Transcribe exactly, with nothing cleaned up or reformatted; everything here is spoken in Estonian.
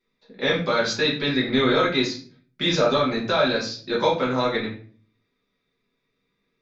Empire State Building New Yorgis, Piisa torn Itaalias ja Kopenhaageni